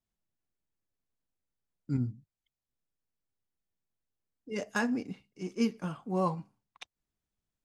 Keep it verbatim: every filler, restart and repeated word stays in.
Mm. Yeah, I mean, it, it uh, well,